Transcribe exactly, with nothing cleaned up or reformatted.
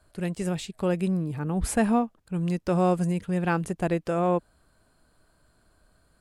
studenti s vaší kolegyní Hanou Seho. Kromě toho vznikly v rámci tady toho